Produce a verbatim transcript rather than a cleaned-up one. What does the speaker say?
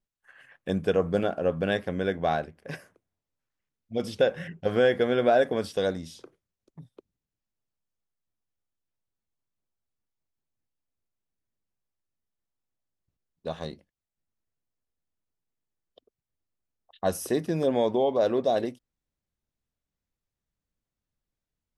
انت ربنا ربنا يكملك بعقلك. ما تشتغل، ربنا يكملك بعقلك وما تشتغليش. ده حقيقي. حسيت ان الموضوع بقى لود عليك.